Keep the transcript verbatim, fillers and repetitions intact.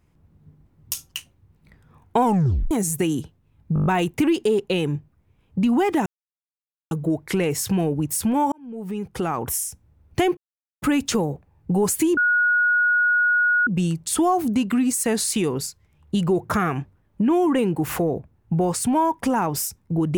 On Wednesday, by three a.m, the weather go clear small with small moving clouds. Temperature go still be twelve degrees Celsius. E go calm, no rain go fall, but small clouds go dey.